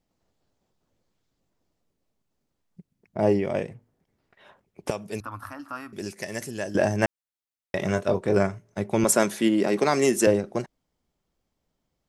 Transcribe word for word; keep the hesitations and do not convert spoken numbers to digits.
ايوه ايوه. طب انت متخيل طيب الكائنات اللي اللي هناك، كائنات او كده، هيكون مثلا في هيكون عاملين ازاي، هيكون